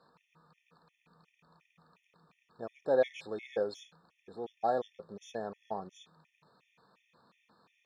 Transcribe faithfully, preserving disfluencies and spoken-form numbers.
Now what that actually is, is a little eyelet in the San Juan.